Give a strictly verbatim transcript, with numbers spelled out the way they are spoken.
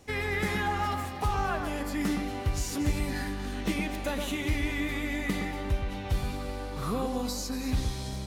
В пам'яті сміх і птахи, голоси.